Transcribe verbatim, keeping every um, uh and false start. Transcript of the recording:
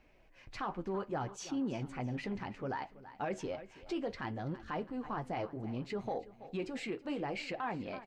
差不多要七年才能生产出来，而且这个产能还规划在五年之后，也就是未来十二年